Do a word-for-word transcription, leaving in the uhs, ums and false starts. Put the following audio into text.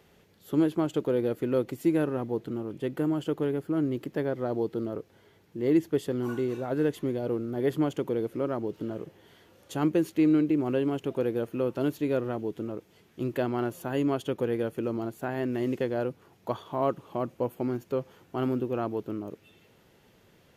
Sumesh master కొరియోగ్రఫీలో కిసి గారు రాబోతున్నారు. Jagga master కొరియోగ్రఫీలో Nikhita గారు రాబోతున్నారు. లేడీ స్పెషల్ నుండి రాజలక్ష్మి గారు నగేష్ మాస్టర్ కొరియోగ్రఫీలో రాబోతున్నారు. ఛాంపియన్స్ టీం నుండి మనోజ్ మాస్టర్ కొరియోగ్రఫీలో తనుశ్రీ గారు రాబోతున్నారు. ఇంకా మన సాయి మాస్టర్ కొరియోగ్రఫీలో మన సాయి నైనిక గారు ఒక హాట్ హాట్ పర్ఫార్మెన్స్తో మన ముందుకు రాబోతున్నారు.